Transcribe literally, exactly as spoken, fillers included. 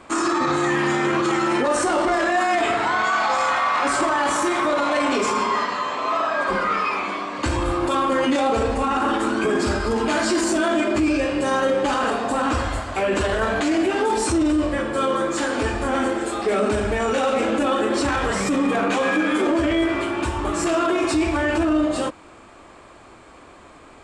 What's up, Ready? That's why I sing for the ladies. 마음을 열어봐. 왜 자꾸 난 시선이 피해 나를 바라봐. 알잖아 네가 없으면 너만 찾는 겨울 멜로디 너는 참을 수가 없는 꿈을 망설이지 말고 좀